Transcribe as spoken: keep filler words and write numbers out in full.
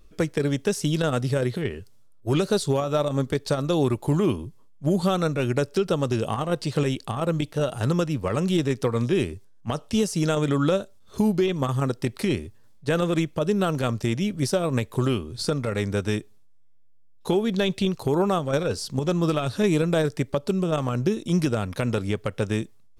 தெரிவித்த சீன அதிகாரிகள் உலக சுகாதார அமைப்பை சார்ந்த ஒரு குழு வூஹான் என்ற இடத்தில் தமது ஆராய்ச்சிகளை ஆரம்பிக்க அனுமதி வழங்கியதைத் தொடர்ந்து மத்திய சீனாவில் உள்ள ஹூபே மாகாணத்திற்கு ஜனவரி பதினான்காம் தேதி விசாரணை குழு சென்றடைந்தது. கோவிட் நைன்டீன் கொரோனா வைரஸ் முதன் முதலாக இரண்டாயிரத்தி பத்தொன்பதாம் ஆண்டு இங்குதான் கண்டறியப்பட்டது.